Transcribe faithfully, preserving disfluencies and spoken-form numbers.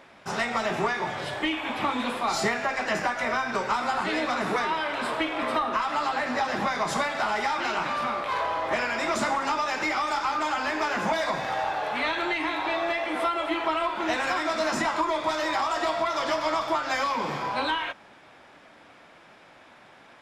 Lengua de fuego. Siente que te está quemando. Habla la lengua de fuego. Habla la lengua de fuego. Suéltala y háblala. El enemigo se burlaba de ti. Ahora habla la lengua de fuego. El enemigo te decía, tú no puedes ir. Ahora yo puedo. Yo conozco al león.